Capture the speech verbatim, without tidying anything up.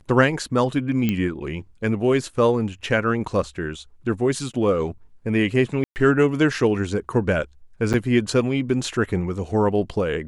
The ranks melted immediately, and the boys fell into chattering clusters, their voices low, and they occasionally peered over their shoulders at Corbett, as if he had suddenly been stricken with a horrible plague.